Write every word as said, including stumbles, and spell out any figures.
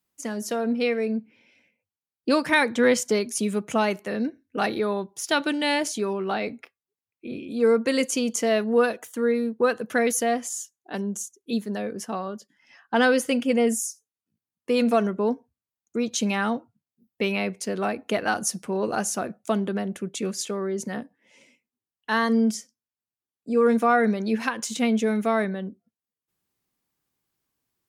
Now, so I'm hearing your characteristics, you've applied them, like your stubbornness, your like your ability to work through, work the process, and even though it was hard. And I was thinking is being vulnerable, reaching out, being able to like get that support, that's like fundamental to your story, isn't it? And your environment, you had to change your environment.